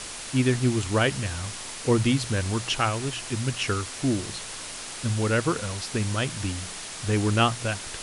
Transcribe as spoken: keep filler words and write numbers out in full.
Either he was right now, or these men were childish, immature fools, and whatever else they might be, they were not that.